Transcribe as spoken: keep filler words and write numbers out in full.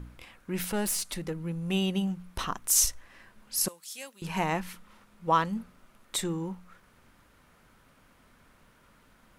refers to the remaining parts. So here we have one, two,